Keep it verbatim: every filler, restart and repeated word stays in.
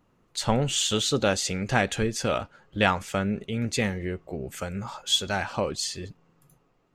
从石室的形态推测，两坟应建于古坟时代后期。